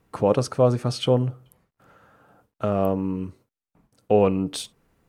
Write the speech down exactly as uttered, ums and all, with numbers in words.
Quarters quasi fast schon. Ähm, und